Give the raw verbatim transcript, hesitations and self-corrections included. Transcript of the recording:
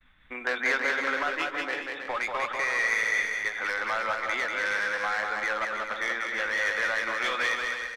Dels dies més emblemàtics i més històrics que, que celebrem a les vaqueries. El demà és el dia de la presentació i el dia de, de la il·lusió de,